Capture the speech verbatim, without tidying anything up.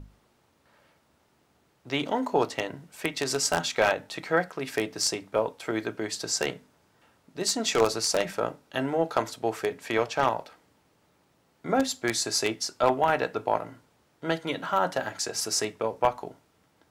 The Encore ten features a sash guide to correctly feed the seatbelt through the booster seat. This ensures a safer and more comfortable fit for your child. Most booster seats are wide at the bottom, making it hard to access the seatbelt buckle.